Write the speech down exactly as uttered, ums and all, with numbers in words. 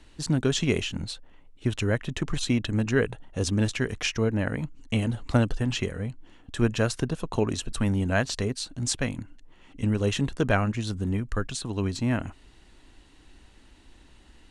These negotiations, he was directed to proceed to Madrid as Minister Extraordinary and Plenipotentiary to adjust the difficulties between the United States and Spain in relation to the boundaries of the new purchase of Louisiana.